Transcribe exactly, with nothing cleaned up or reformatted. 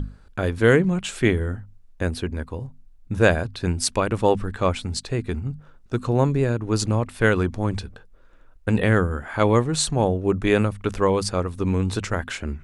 "I very much fear," answered Nicholl, "that, in spite of all precautions taken, the Columbiad was not fairly pointed. An error, however small, would be enough to throw us out of the moon's attraction."